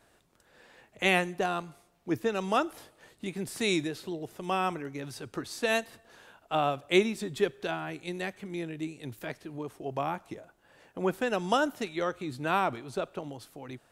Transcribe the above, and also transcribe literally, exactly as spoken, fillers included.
And um, within a month, you can see this little thermometer gives a percent of Aedes aegypti in that community infected with Wolbachia. And within a month at Yorkeys Knob, it was up to almost forty.